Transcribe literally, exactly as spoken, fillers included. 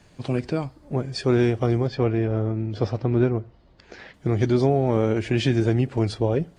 Sur ton lecteur? Ouais, sur les, enfin du moins sur les, euh, sur certains modèles, ouais. Et donc il y a deux ans, euh, je suis allé chez des amis pour une soirée.